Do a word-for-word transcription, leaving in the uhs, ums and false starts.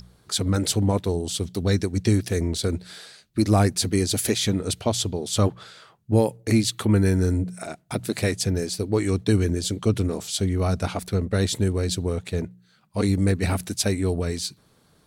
some mental models of the way that we do things, and we'd like to be as efficient as possible. So what he's coming in and advocating is that what you're doing isn't good enough. So you either have to embrace new ways of working, or you maybe have to take your ways